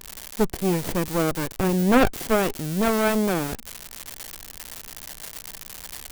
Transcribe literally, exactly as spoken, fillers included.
"Look here," said Robert, "I'm not frightened. No, I'm not."